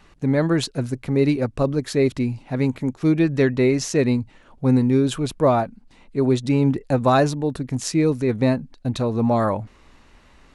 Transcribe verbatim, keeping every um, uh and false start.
The members of the Committee of Public Safety, having concluded their day's sitting when the news was brought, it was deemed advisable to conceal the event until the morrow.